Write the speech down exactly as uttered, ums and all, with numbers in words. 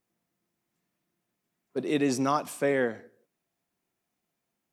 But it is not fair